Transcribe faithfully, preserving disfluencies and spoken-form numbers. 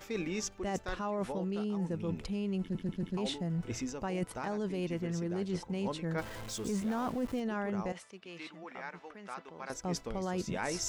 That powerful means of obtaining completion by its elevated and religious nature is not within our investigation of the principles of politeness.